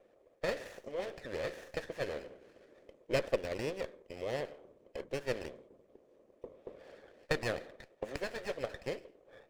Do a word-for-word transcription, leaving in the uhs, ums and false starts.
S moins Q S, qu'est-ce que ça donne? La première ligne moins la deuxième ligne. Eh bien, vous avez dû remarquer